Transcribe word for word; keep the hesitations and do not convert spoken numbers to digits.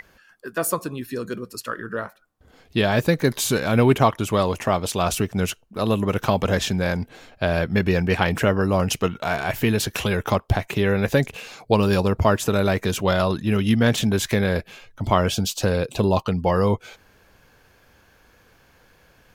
that's something you feel good with to start your draft. Yeah, I think it's, I know we talked as well with Travis last week, and there's a little bit of competition then, uh, maybe in behind Trevor Lawrence, but I, I feel it's a clear-cut pick here. And I think one of the other parts that I like as well, you know, you mentioned this kind of comparisons to, to Luck and Burrow.